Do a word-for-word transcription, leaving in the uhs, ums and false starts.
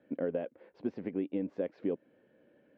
or that specifically insects feel